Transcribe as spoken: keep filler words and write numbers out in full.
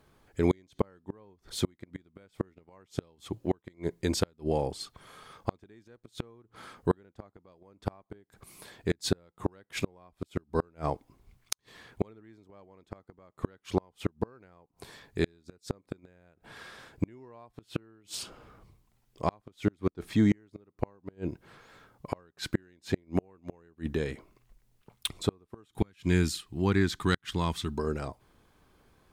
and we inspire growth so we can be the best version of ourselves working inside the walls. On today's episode, we're going to talk about one topic. It's uh, correctional officer burnout. One of the reasons why I want to talk about correctional officer burnout is that's something that newer officers, officers with a few years in the department are experiencing more and more every day. So the first question is, what is correctional officer burnout?